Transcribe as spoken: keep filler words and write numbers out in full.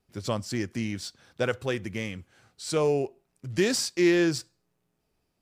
that's on Sea of Thieves that have played the game. So this is